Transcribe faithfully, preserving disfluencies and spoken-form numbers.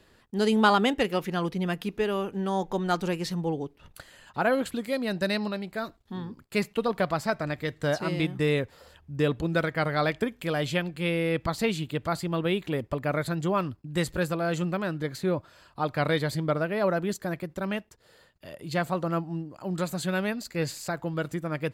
No dic malament perquè al final ho tenim aquí, però no com nosaltres haguéssim volgut. Ara ho expliquem i entenem una mica mm. què és tot el que ha passat en aquest sí. àmbit de, del punt de recàrrega elèctric, que la gent que passegi, que passi amb el vehicle pel carrer Sant Joan després de l'Ajuntament en direcció al carrer Jacint Verdaguer, haurà vist que en aquest tramet eh, ja falten una, uns estacionaments que s'ha convertit en aquest